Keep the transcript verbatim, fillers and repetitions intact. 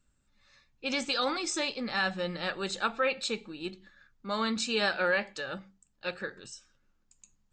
It is the only site in Avon at which upright chickweed, "Moenchia erecta", occurs.